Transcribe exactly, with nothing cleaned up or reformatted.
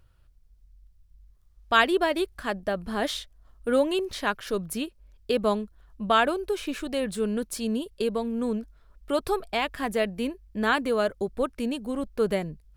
পারিবারিক খাদ্যাভ্যাস, রঙিন শাকসবজি এবং বাড়ন্ত শিশুদের জন্য চিনি এবং নুন প্রথম এক হাজার দিন না দেওয়ার ওপর তিনি গুরুত্ব দেন।